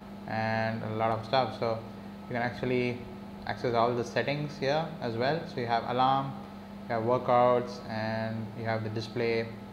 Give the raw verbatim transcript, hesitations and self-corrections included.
and a lot of stuff. So you can actually access all the settings here as well. So you have alarm, you have workouts, and you have the display